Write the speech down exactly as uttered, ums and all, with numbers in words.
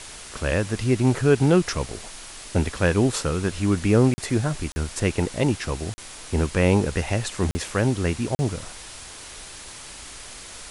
declared that he had incurred no trouble, and declared also that he would be only too happy to have taken any trouble in obeying a behest from his friend Lady Ongar.